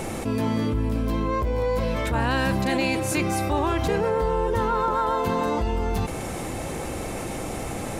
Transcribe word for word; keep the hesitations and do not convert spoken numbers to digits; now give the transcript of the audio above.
twelve, ten, eight, six, four, two.